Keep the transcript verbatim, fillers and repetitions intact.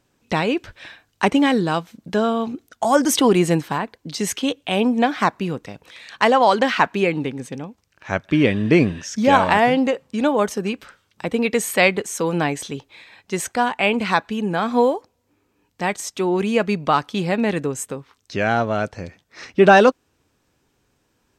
type. I think I love the all the stories, in fact, जिसके end ना happy होते हैं. I love all the happy endings, you know. Happy endings? Yeah, and you know what, Sudeep? I think it is said so nicely. जिसका end happy ना हो, that story अभी बाकी है मेरे दोस्तों. क्या बात है. ये dialogue